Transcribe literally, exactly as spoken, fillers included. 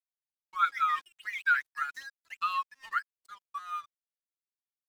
But, uh, really nice, Brad. Um, alright, so, uh,